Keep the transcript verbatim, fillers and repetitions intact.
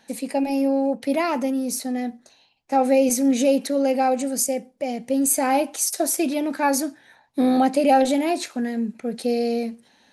Você fica meio pirada nisso, né? Talvez um jeito legal de você é, pensar é que só seria, no caso, um material genético, né? Porque